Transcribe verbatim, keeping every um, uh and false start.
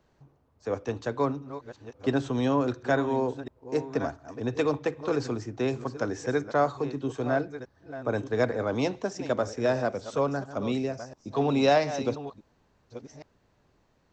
Sebastián Chacón, quien asumió el cargo este martes. En este contexto, le solicité fortalecer el trabajo institucional para entregar herramientas y capacidades a personas, familias y comunidades en situaciones